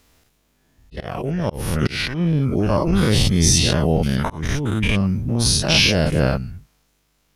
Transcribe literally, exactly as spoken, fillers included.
Augenauffrischung oder Umweltmäßige Augenkuscheln muss erstellt werden.